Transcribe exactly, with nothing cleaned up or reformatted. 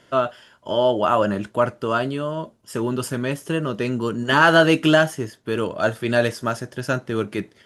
Oh, wow, en el cuarto año, segundo semestre, no tengo nada de clases, pero al final es más estresante porque